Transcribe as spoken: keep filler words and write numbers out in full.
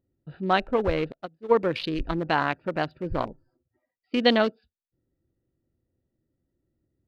microwave absorber sheet on the back for best results. See the notes